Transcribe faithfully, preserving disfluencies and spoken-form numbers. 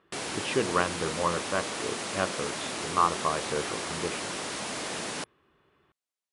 It should render more effective efforts to modify social conditions.